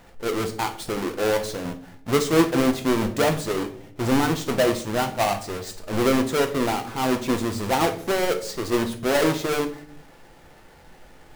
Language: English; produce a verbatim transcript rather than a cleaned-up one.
It was absolutely awesome. This week I'm interviewing Dubsy. He's a Manchester-based rap artist, and we're going to be talking about how he chooses his outfits, his inspiration,